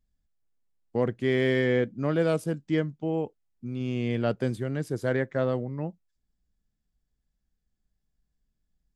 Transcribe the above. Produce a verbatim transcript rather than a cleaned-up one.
porque no le das el tiempo ni la atención necesaria a cada uno.